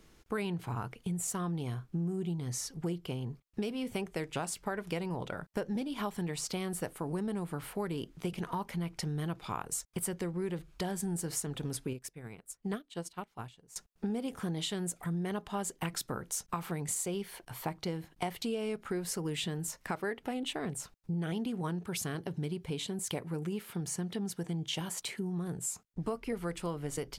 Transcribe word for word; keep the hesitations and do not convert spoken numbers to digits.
Brain fog, insomnia, moodiness, weight gain. Maybe you think they're just part of getting older, but MIDI Health understands that for women over forty, they can all connect to menopause. It's at the root of dozens of symptoms we experience, not just hot flashes. MIDI clinicians are menopause experts, offering safe, effective, F D A-approved solutions covered by insurance. ninety-one percent of MIDI patients get relief from symptoms within just two months. Book your virtual visit today